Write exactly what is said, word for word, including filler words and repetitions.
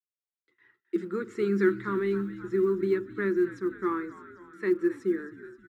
If good things are coming, they will be a pleasant surprise, said the seer.